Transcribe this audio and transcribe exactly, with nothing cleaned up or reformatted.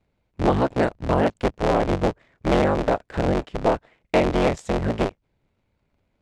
ꯃꯍꯥꯛꯅ ꯚꯥꯔꯠꯀꯤ ꯄꯨꯋꯥꯔꯤꯕꯨ ꯃꯤꯌꯥꯝꯗ ꯈꯪꯍꯟꯈꯤꯕ ꯑꯦꯟ ꯗꯤ ꯑꯦ ꯁꯤꯡꯍꯒꯤ